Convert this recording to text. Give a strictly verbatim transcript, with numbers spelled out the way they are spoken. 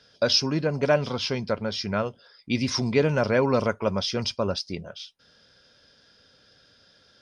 Assoliren gran ressò internacional i difongueren arreu les reclamacions palestines.